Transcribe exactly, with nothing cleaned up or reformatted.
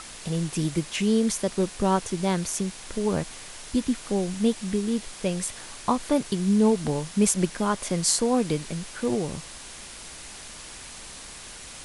And indeed, the dreams that were brought to them seemed poor, pitiful, make-believe things, often ignoble, misbegotten, sordid, and cruel.